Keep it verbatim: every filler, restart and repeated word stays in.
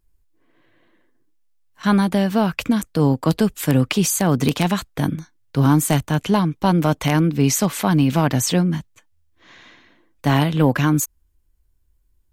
Han hade vaknat och gått upp för att kissa och dricka vatten då han sett att lampan var tänd vid soffan i vardagsrummet. Där låg hans